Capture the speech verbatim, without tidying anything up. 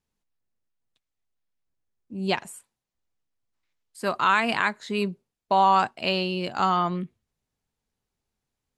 Yes. So I actually bought a um